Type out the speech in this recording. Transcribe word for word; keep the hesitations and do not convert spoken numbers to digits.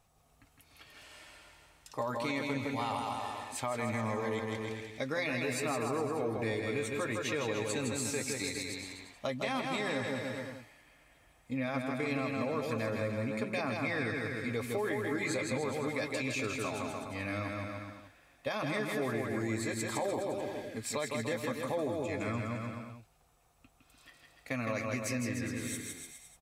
Car camping, wow, it's hot in here already. Now granted, it's not a real cold day, but it's pretty chilly. It's in the sixties. Like down here, you know, after being up north and everything, when you come down here, you know, forty degrees up north, we got t-shirts on, you know. Down here, forty degrees, it's cold. It's like a different cold, you know. Kind of like gets into